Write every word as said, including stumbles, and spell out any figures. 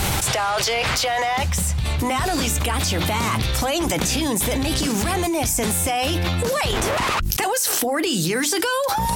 Nostalgic Gen X? Natalie's got your back, playing the tunes that make you reminisce and say, wait, that was forty years ago?